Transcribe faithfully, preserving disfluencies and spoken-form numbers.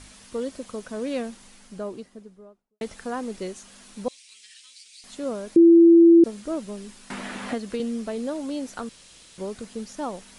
political career, though it had brought great calamities, both on the House of Stuart and of Bourbon, had been by no means unfavorable to himself.